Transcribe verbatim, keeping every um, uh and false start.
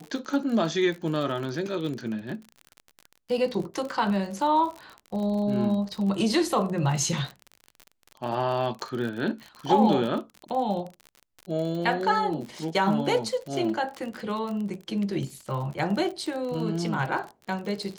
독특한 맛이겠구나라는 생각은 드네. 되게 독특하면서 어 음. 정말 잊을 수 없는 맛이야. 아 그래? 그 어. 정도야? 어. 약간 어 그렇구나. 양배추찜 어. 같은 그런 느낌도 있어. 양배추찜 음. 알아? 양배추찜